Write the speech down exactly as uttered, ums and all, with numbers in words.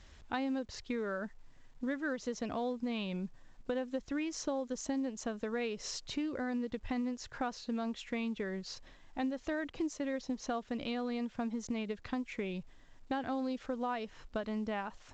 I am obscure. Rivers is an old name, but of the three sole descendants of the race, two earn the dependent's crust among strangers, and the third considers himself an alien from his native country, not only for life but in death.